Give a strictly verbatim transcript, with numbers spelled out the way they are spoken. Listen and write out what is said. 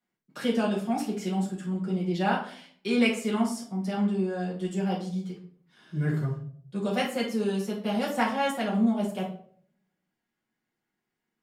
traiteur de France, l'excellence que tout le monde connaît déjà, et l'excellence en termes de, de durabilité. D'accord. Donc en fait, cette, cette période, ça reste, alors nous on reste qu'à